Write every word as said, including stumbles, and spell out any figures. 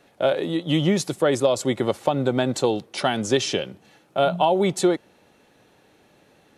Uh, you, you used the phrase last week of a fundamental transition. Uh, mm-hmm. Are we to